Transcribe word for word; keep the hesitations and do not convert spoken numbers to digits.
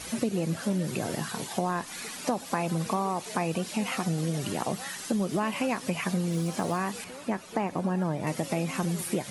ไปเรียนเพิ่มอย่างเดียวเลยค่ะเพราะว่าจบไปมันก็ไปได้แค่ทางนี้อย่างเดียวสมมติว่าถ้าอยากไปทางนี้แต่ว่าอยากแตกออกมาหน่อยอาจจะไปทำเสียง